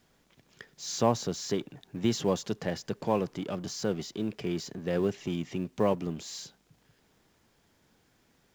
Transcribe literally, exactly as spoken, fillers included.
Sources said this was to test the quality of the service in case there were teething problems.